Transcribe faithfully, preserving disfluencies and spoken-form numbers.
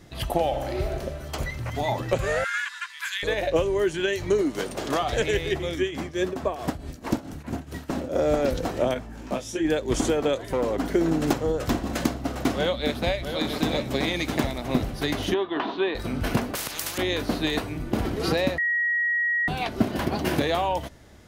It's quarry. Quarry. In other words, it ain't moving. Right, he ain't moving. He's in the bottom. Uh, I, I see that was set up for a coon hunt. Well, it's actually set up for any kind of hunt. See, Sugar's sitting, Red's sitting, Sass, they all